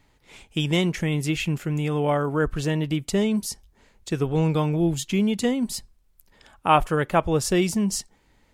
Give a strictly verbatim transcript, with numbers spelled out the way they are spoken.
He then transitioned from the Illawarra representative teams to the Wollongong Wolves junior teams. After a couple of seasons,